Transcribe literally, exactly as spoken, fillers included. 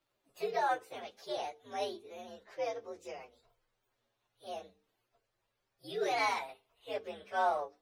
Two dogs and a cat made an incredible journey. And you and I have been called